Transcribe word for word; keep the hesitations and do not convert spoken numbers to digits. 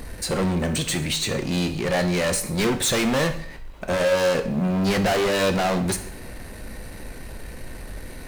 z Roninem rzeczywiście i Ren jest nieuprzejmy, e, nie daje nam